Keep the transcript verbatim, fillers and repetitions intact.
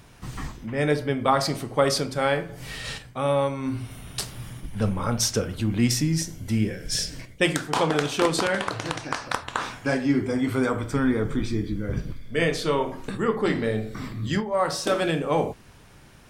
Man has been boxing for quite some time. Um, the monster, Ulysses Diaz. Thank you for coming to the show, sir. Thank you. Thank you for the opportunity. I appreciate you guys. Man, so real quick, man, you are seven and oh.